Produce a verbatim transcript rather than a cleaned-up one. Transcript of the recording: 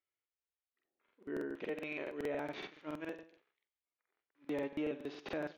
We're getting a reaction from it. The idea of this test